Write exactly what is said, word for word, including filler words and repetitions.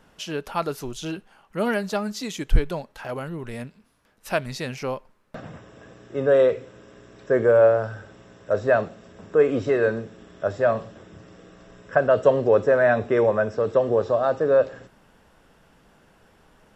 是他的组织仍然将继续推动台湾入联。蔡明宪说，因为这个老实讲，对一些人老实讲看到中国这样给我们说，中国说啊这个